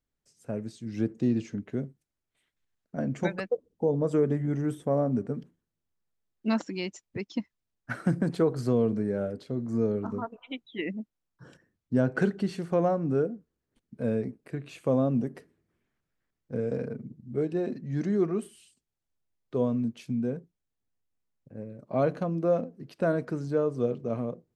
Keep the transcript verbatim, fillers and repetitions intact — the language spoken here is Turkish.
Servis ücretliydi çünkü. Yani çok Evet. kalabalık olmaz, öyle yürürüz falan dedim. Nasıl geçti peki? Çok zordu ya, çok zordu. Aha, niye ki? Ya kırk kişi falandı. Ee, kırk kişi falandık. Ee, Böyle yürüyoruz doğanın içinde. Ee, arkamda iki tane kızcağız var. Daha